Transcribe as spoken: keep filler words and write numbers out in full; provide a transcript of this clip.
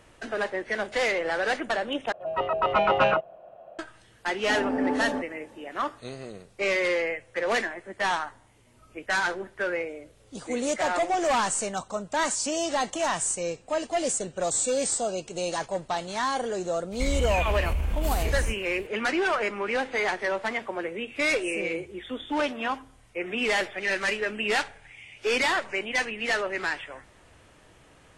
la atención a ustedes. La verdad que para mí haría algo semejante, me decía, ¿no? Uh-huh. eh, pero bueno, eso está, está a gusto de... Y Julieta, ¿cómo lo hace? ¿Nos contás? ¿Llega? ¿Qué hace? ¿Cuál cuál es el proceso de, de acompañarlo y dormir? O... No, bueno, ¿cómo es? Es así, el, el marido eh, murió hace, hace dos años, como les dije, sí. eh, y su sueño en vida, el sueño del marido en vida, era venir a vivir a dos de mayo.